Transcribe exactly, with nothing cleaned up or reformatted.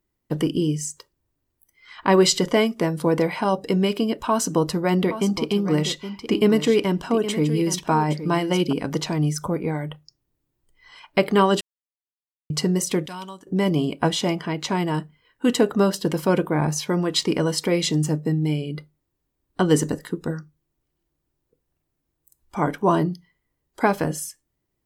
of the East. I wish to thank them for their help in making it possible to render possible into to English render into the English, imagery and poetry imagery used and poetry by My Lady of the Chinese Courtyard. Acknowledgement to Mister Donald Meny of Shanghai, China, who took most of the photographs from which the illustrations have been made. Elizabeth Cooper. Part one. Preface.